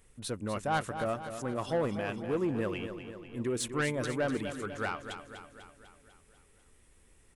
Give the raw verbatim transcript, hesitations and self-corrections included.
of North Africa fling a holy man willy-nilly into a spring as a remedy for drought.